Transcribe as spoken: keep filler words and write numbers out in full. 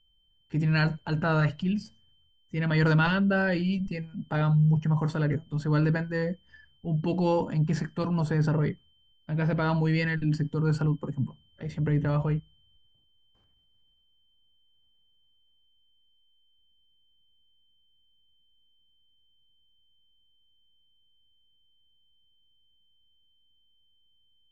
que tienen al- alta skills, tiene mayor demanda y tienen, pagan mucho mejor salario. Entonces igual depende un poco en qué sector uno se desarrolle. Acá se paga muy bien el sector de salud, por ejemplo. Ahí siempre hay trabajo ahí.